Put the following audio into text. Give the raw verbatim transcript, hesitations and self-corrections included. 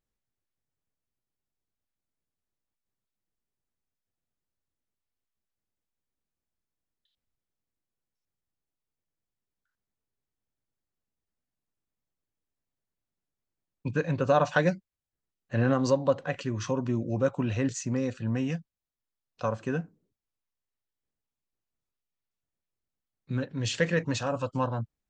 انت انت تعرف حاجه، ان انا مظبط اكلي وشربي وباكل هيلسي مية في المية. تعرف كده؟ م- مش فكره مش عارف اتمرن.